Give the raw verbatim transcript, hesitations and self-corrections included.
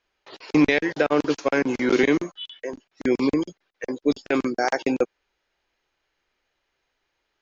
He knelt down to find Urim and Thummim and put them back in the book.